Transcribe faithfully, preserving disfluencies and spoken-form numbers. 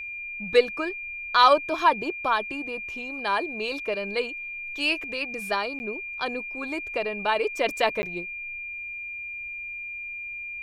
ਬਿਲਕੁਲ! ਆਓ ਤੁਹਾਡੀ ਪਾਰਟੀ ਦੇ ਥੀਮ ਨਾਲ ਮੇਲ ਕਰਨ ਲਈ ਕੇਕ ਦੇ ਡਿਜ਼ਾਈਨ ਨੂੰ ਅਨੁਕੂਲਿਤ ਕਰਨ ਬਾਰੇ ਚਰਚਾ ਕਰੀਏ।